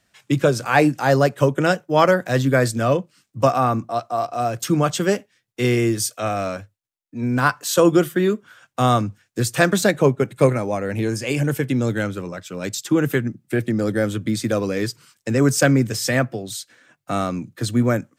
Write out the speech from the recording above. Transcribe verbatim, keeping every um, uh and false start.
because I, I like coconut water, as you guys know, but um, uh, uh, uh, too much of it is uh, not so good for you. Um, there's ten percent co- coconut water in here. There's eight hundred fifty milligrams of electrolytes, two hundred fifty milligrams of B C A As, and they would send me the samples because um, we went